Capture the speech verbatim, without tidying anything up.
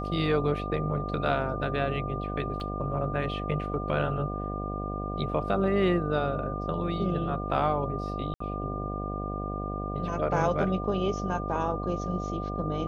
que eu gostei muito da, da viagem que a gente fez aqui pro Nordeste, que a gente foi parando em Fortaleza, São Luís, Sim. Natal, Recife. A gente parou em Natal, vários- também conheço Natal, conheço Recife também.